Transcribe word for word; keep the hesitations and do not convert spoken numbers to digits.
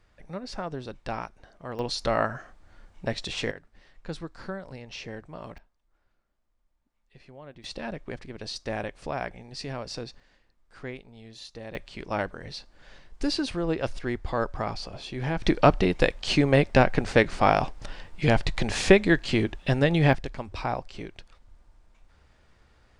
Like, notice how there's a dot or a little star next to shared, because we're currently in shared mode. If you want to do static, we have to give it a static flag. And you see how it says create and use static Qt libraries. This is really a three-part process. You have to update that qmake.config file. You have to configure Qt, and then you have to compile Qt.